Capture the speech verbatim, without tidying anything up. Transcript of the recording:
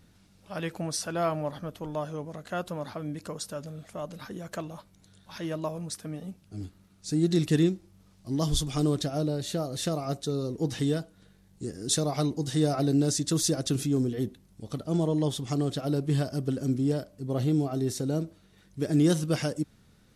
عليكم السلام ورحمة الله وبركاته. مرحبا بك أستاذنا الفاضل، حياك الله وحيا الله المستمعين. أمين. سيدي الكريم، الله سبحانه وتعالى شرعت الأضحية شرع الأضحية على الناس توسعة في يوم العيد، وقد أمر الله سبحانه وتعالى بها أبا الأنبياء إبراهيم عليه السلام بأن يذبح